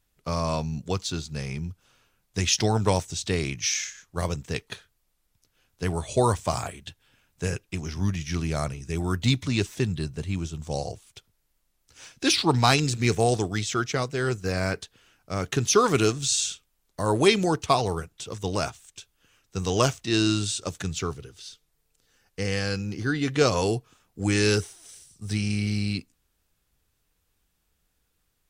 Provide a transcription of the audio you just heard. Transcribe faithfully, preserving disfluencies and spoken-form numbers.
um, what's his name? They stormed off the stage, Robin Thicke. They were horrified that it was Rudy Giuliani. They were deeply offended that he was involved. This reminds me of all the research out there that uh, conservatives are way more tolerant of the left than the left is of conservatives. And here you go with the